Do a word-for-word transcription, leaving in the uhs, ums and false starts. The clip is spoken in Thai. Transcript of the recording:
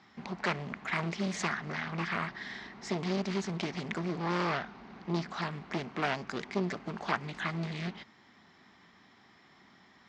พบกันครั้งที่สามแล้วนะคะสิ่งที่ที่สังเกตเห็นก็คือว่ามีความเปลี่ยนแปลงเกิดขึ้นกับคุณขวัญในครั้งนี้